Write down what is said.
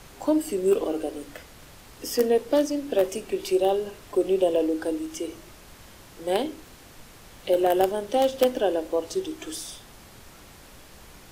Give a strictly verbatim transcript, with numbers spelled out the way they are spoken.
Comme fumure organique. Ce n'est pas une pratique culturelle connue dans la localité, mais elle a l'avantage d'être à la portée de tous.